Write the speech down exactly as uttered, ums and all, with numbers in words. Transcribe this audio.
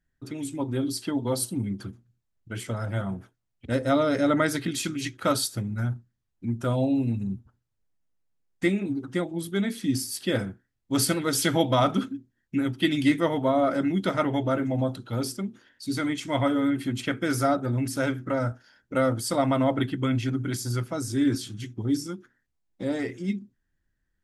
Tem uns modelos que eu gosto muito, pra te falar a real. É- Ela, ela é mais aquele estilo de custom, né? Então, tem, tem alguns benefícios, que é, você não vai ser roubado, né? Porque ninguém vai roubar, é muito raro roubar uma moto custom, especialmente uma Royal Enfield, que é pesada, ela não serve para, para, sei lá, manobra que bandido precisa fazer, esse tipo de coisa. É, e